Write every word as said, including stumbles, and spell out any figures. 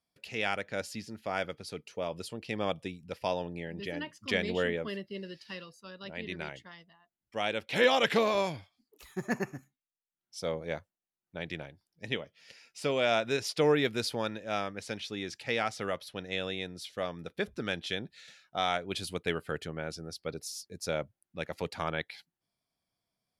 Chaotica season five episode twelve. This one came out the the following year in There's Jan- an exclamation January of point at the end of the title, so I'd like ninety-nine. You to retry that. Bride of Chaotica. So yeah, ninety-nine. Anyway, so uh, the story of this one um, essentially is chaos erupts when aliens from the fifth dimension, uh, which is what they refer to them as in this, but it's it's a like a photonic